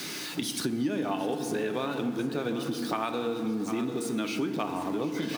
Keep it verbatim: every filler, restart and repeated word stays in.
Ich trainiere ja auch selber im Winter, wenn ich nicht gerade einen Sehnenriss in der Schulter habe.